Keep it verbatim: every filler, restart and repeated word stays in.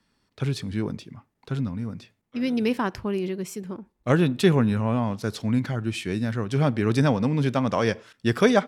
它是情绪问题吗？它是能力问题，因为你没法脱离这个系统。而且这会儿你说让我在从零开始去学一件事，就像比如说今天我能不能去当个导演也可以啊，